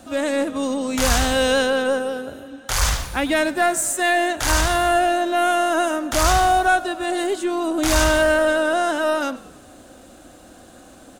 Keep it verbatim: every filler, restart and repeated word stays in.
ببویم. اگر دست علم دارد بجویم،